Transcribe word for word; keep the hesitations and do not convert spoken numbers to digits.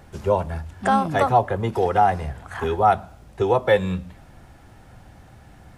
สุดยอดนะใครเข้าแกรมมี่โกลได้เนี่ยถือว่าถือว่าเป็น